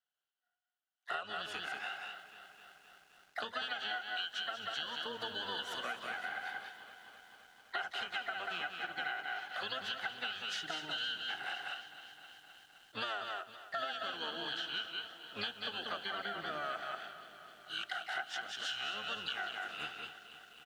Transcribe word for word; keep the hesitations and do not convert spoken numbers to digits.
頼むぜ。ここらじゃ一番上等のものを揃えてやる。明け方までやってるからこの時間が一番いいんだ。まあライバルは多いしネットもかけられるがいい価値は十分にある。